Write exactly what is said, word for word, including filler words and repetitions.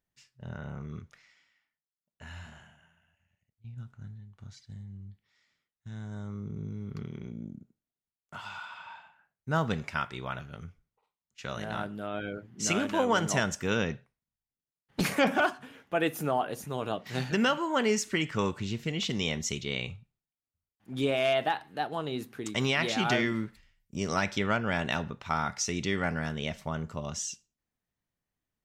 Um, uh, New York, London, Boston. Um, uh, Melbourne can't be one of them. Surely uh, not. No, no. Singapore no, one sounds good. But it's not. It's not up there. The Melbourne one is pretty cool because you finish in the M C G. Yeah, that, that one is pretty. And you actually yeah, do you like you run around Albert Park, so you do run around the F one course.